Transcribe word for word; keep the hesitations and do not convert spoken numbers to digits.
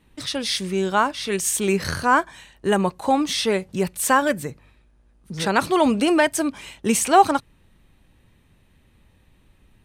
של שבירה, של סליחה למקום שיצר את זה. כשאנחנו לומדים בעצם לסלוח, אנחנו